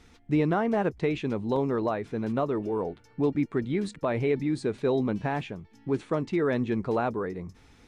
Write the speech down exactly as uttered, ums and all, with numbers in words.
The anime adaptation of Loner Life in Another World will be produced by Hayabusa Film and Passion, with Frontier Engine collaborating.